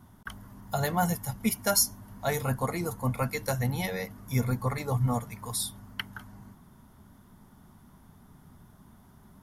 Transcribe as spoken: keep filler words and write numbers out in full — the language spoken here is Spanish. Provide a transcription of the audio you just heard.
Además de estas pistas, hay recorridos con raquetas de nieve y recorridos nórdicos.